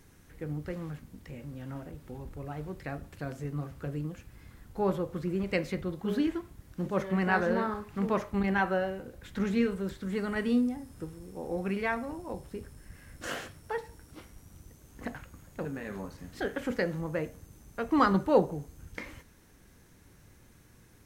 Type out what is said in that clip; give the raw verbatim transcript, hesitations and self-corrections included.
porque eu não tenho, mas tem a minha nora, e pôr, pôr lá e vou tirar, trazer nós bocadinhos, cozo ou cozidinho, tem de ser tudo cozido, não posso comer nada, não, não posso comer nada estrugido, estrugido nadinha, ou, ou grelhado ou, ou cozido. Mas, também é bom assim. Sustento-me bem, comando pouco.